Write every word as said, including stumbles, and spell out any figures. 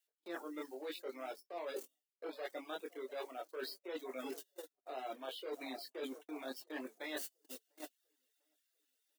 can't remember which, because when I saw it, it was like a month or two ago when I first scheduled them, uh, my show being scheduled two months in advance.